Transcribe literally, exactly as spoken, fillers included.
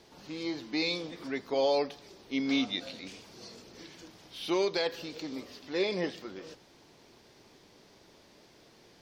He is being recalled immediately so that he can explain his position.